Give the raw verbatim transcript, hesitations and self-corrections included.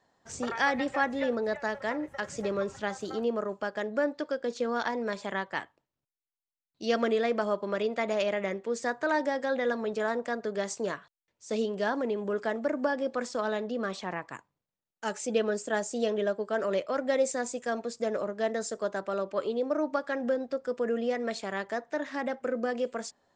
Si Adi Fadli mengatakan aksi demonstrasi ini merupakan bentuk kekecewaan masyarakat. Ia menilai bahwa pemerintah daerah dan pusat telah gagal dalam menjalankan tugasnya, sehingga menimbulkan berbagai persoalan di masyarakat. Aksi demonstrasi yang dilakukan oleh organisasi kampus dan organda sekota Palopo ini merupakan bentuk kepedulian masyarakat terhadap berbagai persoalan